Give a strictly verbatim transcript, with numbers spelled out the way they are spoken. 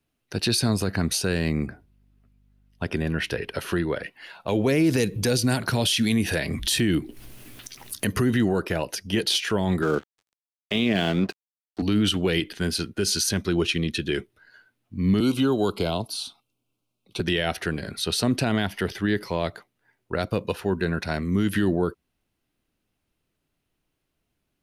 That just sounds like I'm saying like an interstate, a freeway, a way that does not cost you anything to improve your workouts, get stronger, and lose weight. This is, this is simply what you need to do. Move your workouts to the afternoon. So sometime after three o'clock, wrap up before dinner time, move your work